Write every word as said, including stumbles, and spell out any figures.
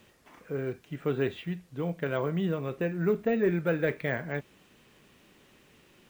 euh, qui faisait suite donc à la remise en hôtel. L'hôtel et le baldaquin. Hein.